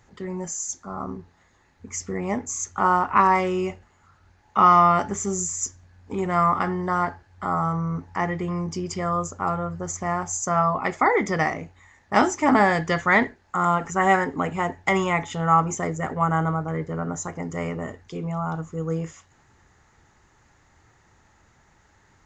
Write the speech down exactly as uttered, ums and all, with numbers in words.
during this um, experience. Uh, I, uh, this is, you know, I'm not um, editing details out of this fast, so I farted today. That was kind of different, because uh, I haven't, like, had any action at all besides that one enema that I did on the second day that gave me a lot of relief.